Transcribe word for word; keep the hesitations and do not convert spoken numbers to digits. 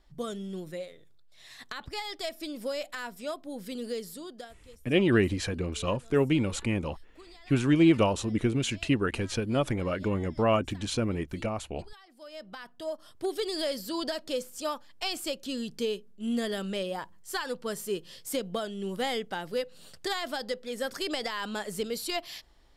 bonne nouvelle. At any rate, he said to himself, there will be no scandal. He was relieved also because Mister Tebrick had said nothing about going abroad to disseminate the gospel. Pour venir résoudre question insécurité dans la mer. Ça nous pense c'est bonne nouvelle, pas vrai? Trêve de plaisanterie, mesdames et messieurs.